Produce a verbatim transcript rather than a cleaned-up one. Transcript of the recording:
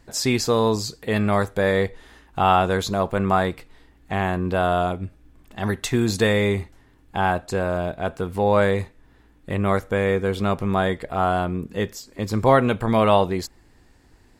Cecil's in North Bay. Uh, there's an open mic, and uh, every Tuesday at uh, at the Voy in North Bay, there's an open mic. Um, it's it's important to promote all these.